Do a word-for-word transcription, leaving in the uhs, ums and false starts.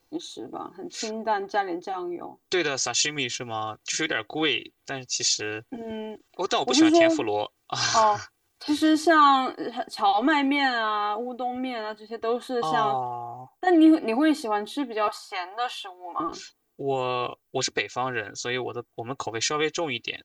食吧，很清淡，加点酱油。对的 ，sashimi 是吗？就是有点贵，但是其实，嗯，我但我不喜欢天妇罗啊。哦，其实像荞麦面啊、乌冬面啊，这些都是像。哦。那你你会喜欢吃比较咸的食物吗？我我是北方人，所以我的我们口味稍微重一点，